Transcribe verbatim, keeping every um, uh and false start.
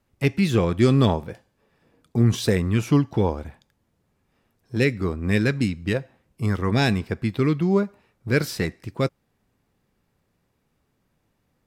Episodio nove. Un segno sul cuore. Leggo nella Bibbia, in Romani capitolo due, versetti quattro.